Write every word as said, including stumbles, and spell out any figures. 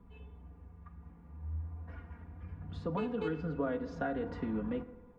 So one of the reasons why I decided to make